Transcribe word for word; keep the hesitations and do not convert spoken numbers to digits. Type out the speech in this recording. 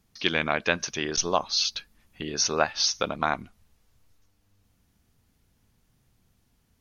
masculine identity is lost, he is less than a man.